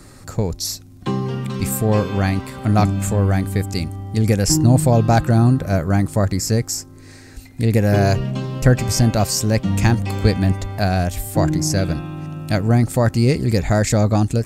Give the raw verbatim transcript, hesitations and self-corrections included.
coats before rank, unlocked before rank fifteen. You'll get a snowfall background at rank forty-six. You'll get a thirty percent off select camp equipment at forty-seven. At rank forty-eight, you'll get Harshaw Gauntlet.